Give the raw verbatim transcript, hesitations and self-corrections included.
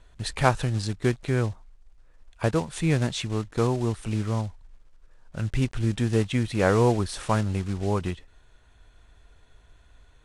Miss Catherine is a good girl. I don't fear that she will go wilfully wrong, and people who do their duty are always finally rewarded.